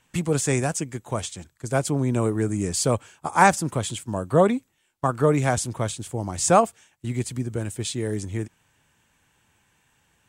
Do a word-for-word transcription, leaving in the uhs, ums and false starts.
people to say, that's a good question, because that's when we know it really is. So I have some questions for Mark Grote. Mark Grote has some questions for myself. You get to be the beneficiaries and hear